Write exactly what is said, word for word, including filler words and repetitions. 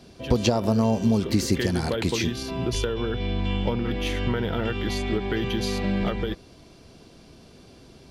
appoggiavano molti siti anarchici.